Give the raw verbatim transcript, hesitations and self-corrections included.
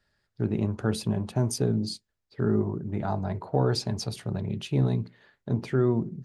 through the in-person intensives, through the online course, Ancestral Lineage Healing, and through